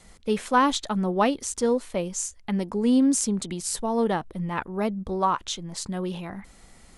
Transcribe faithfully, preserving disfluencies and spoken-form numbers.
They flashed on the white, still face, and the gleams seemed to be swallowed up in that red blotch in the snowy hair.